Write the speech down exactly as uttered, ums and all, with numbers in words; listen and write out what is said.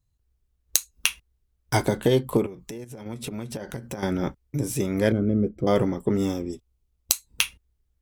Akakaikuru teezamu kimwe kya kataano nizingana n'emitwaro makumi abiri.